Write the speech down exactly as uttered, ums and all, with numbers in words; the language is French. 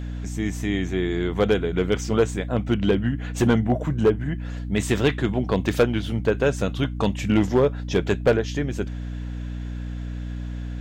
C'est, c'est, c'est, voilà, la, la version là, c'est un peu de l'abus, c'est même beaucoup de l'abus, mais c'est vrai que bon, quand t'es fan de Zuntata, c'est un truc, quand tu le vois, tu vas peut-être pas l'acheter, mais ça te